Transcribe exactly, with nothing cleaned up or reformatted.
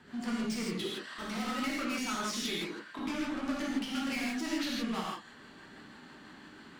സംവിച്ഛേദിച്ചു. അധ്യാപകനെ police arrest ചെയ്തു. കുട്ടിയുടെ കുടുംബത്തിന് മുഖ്യമന്ത്രി അഞ്ചു ലക്ഷം രൂപ